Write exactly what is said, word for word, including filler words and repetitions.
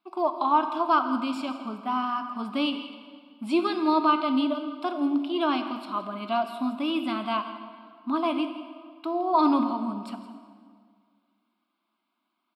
को अर्थ वा उद्देश्य खोज्दा खोज्दै जीवन मबाट निरन्तर उम्किरहेको छ भनेर सोच्दै जाँदा मलाई रित्तो अनुभव हुन्छ।